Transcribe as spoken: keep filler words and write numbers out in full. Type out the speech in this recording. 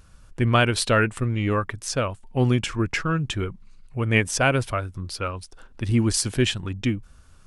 They might have started from New York itself, only to return to it when they had satisfied themselves that he was sufficiently duped.